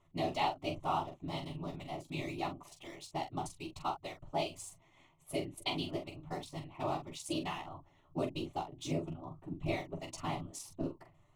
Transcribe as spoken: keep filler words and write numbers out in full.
No doubt they thought of men and women as mere youngsters that must be taught their place, since any living person, however senile, would be thought juvenile compared with a timeless spook,